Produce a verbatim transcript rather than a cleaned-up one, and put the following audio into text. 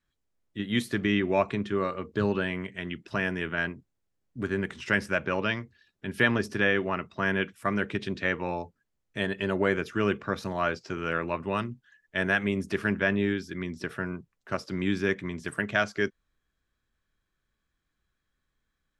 it used to be you walk into a, a building and you plan the event within the constraints of that building. And families today want to plan it from their kitchen table and in a way that's really personalized to their loved one. And that means different venues. It means different custom music. It means different caskets.